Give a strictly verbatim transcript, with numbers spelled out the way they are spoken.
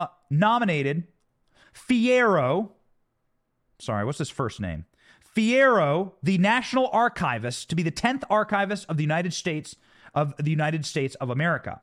uh, nominated Fierro. Sorry, what's his first name? Fierro, the National Archivist, to be the tenth Archivist of the United States of the United States of America.